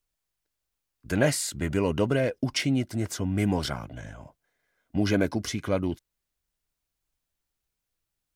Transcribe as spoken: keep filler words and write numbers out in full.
Dnes by bylo dobré učinit něco mimořádného. Můžeme ku příkladu